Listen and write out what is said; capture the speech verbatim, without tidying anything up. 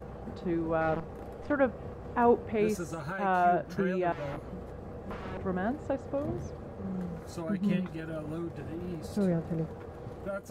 to uh, sort of outpace uh, the uh, romance, I suppose. So I can't get a load to the east. That's